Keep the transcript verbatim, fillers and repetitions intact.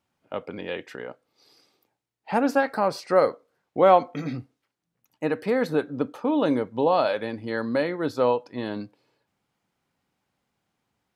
up in the atria. How does that cause stroke? Well, it appears that the pooling of blood in here may result in